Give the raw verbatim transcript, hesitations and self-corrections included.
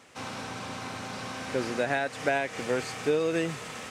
because of the hatchback, the versatility.